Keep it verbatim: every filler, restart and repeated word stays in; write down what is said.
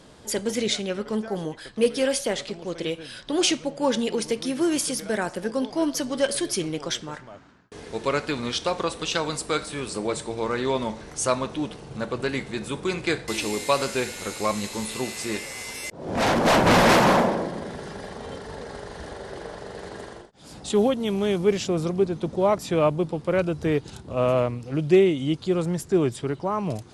Це без рішення виконкому, м'які розтяжки котрі. Тому що по кожній ось такій вивісці збирати виконком – це буде суцільний кошмар. Оперативний штаб розпочав інспекцію з Заводського району. Саме тут, неподалік від зупинки, почали падати рекламні конструкції. Сьогодні ми вирішили зробити таку акцію, аби попередити е, людей, які розмістили цю рекламу.